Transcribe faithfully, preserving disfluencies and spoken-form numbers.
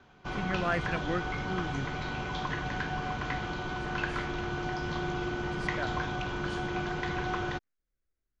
in your life and it worked through you. Just God.